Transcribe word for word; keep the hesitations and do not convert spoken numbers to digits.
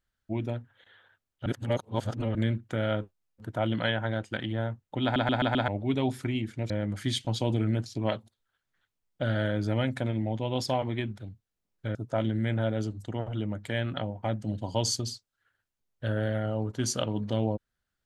موجودة. غفلة إن أنت تتعلم أي حاجة هتلاقيها، كل حاجة حاجة حاجة موجودة وفري في نفس، مفيش مصادر النت دلوقتي. آه زمان كان الموضوع ده صعب جدا، آه، تتعلم منها لازم تروح لمكان أو حد متخصص، آه وتسأل وتدور.